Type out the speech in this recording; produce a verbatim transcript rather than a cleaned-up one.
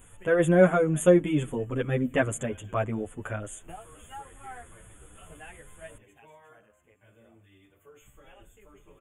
There is no home so beautiful but it may be devastated by the awful curse.